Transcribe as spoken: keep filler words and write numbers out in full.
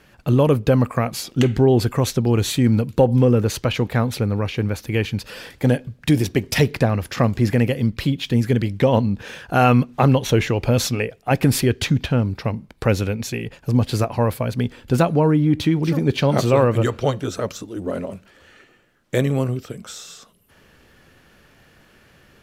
A lot of Democrats, liberals across the board assume that Bob Mueller, the special counsel in the Russia investigations, going to do this big takedown of Trump. He's going to get impeached and he's going to be gone. Um, I'm not so sure personally. I can see a two-term Trump presidency, as much as that horrifies me. Does that worry you too? What sure. do you think the chances absolutely. are of it? Your point is absolutely right on. Anyone who thinks